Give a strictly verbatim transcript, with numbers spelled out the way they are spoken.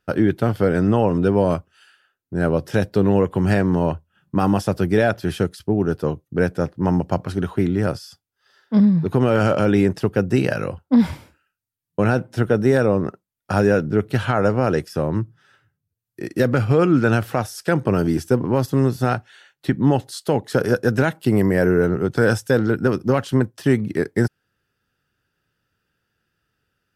utanför en norm. Det var när jag var tretton år och kom hem och mamma satt och grät vid köksbordet och berättade att mamma och pappa skulle skiljas. Mm. Då kom jag och höll i en Trocadero. Mm. Och den här Trocaderon hade jag druckit halva liksom. Jag behöll den här flaskan på något vis. Det var som en sån här typ måttstock. Så jag, jag drack inget mer ur den. Utan jag ställde, det, det var som en trygg... En...